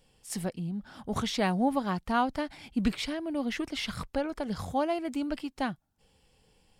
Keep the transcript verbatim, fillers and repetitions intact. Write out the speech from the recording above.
צבעים, וכשהאהובה ראתה אותה, היא ביקשה ממנו רשות לשכפל אותה לכל הילדים בכיתה.